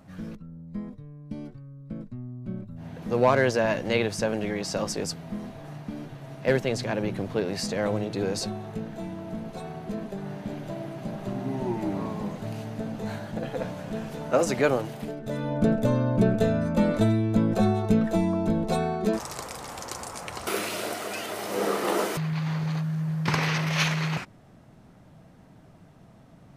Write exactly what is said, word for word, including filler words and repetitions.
The water is at negative seven degrees Celsius. Everything's got to be completely sterile when you do this. That was a good one.